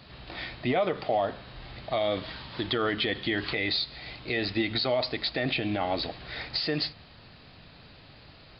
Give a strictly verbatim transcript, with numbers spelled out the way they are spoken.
The other part of the Durajet gear case is the exhaust extension nozzle. Since